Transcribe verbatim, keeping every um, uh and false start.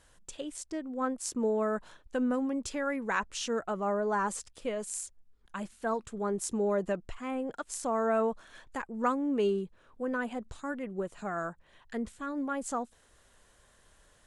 tasted once more the momentary rapture of our last kiss. I felt once more the pang of sorrow that wrung me when I had parted with her, and found myself